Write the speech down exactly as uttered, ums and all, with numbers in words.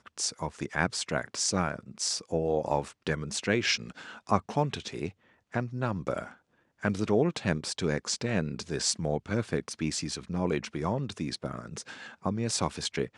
acts of the abstract science or of demonstration are quantity and number, and that all attempts to extend this more perfect species of knowledge beyond these bounds are mere sophistry